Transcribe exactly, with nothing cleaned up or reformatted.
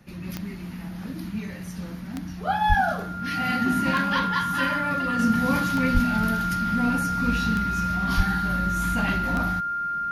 It was really happened here at Storefront. Woo! And Sarah, Sarah was watering our grass cushions on the sidewalk.